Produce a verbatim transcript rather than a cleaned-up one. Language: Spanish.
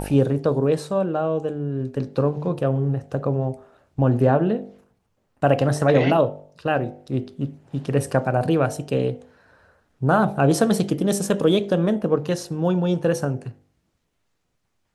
fierrito grueso al lado del, del tronco que aún está como moldeable para que no se vaya a un Ok. lado, claro, y, y- y- y crezca para arriba. Así que nada, avísame si es que tienes ese proyecto en mente porque es muy, muy interesante.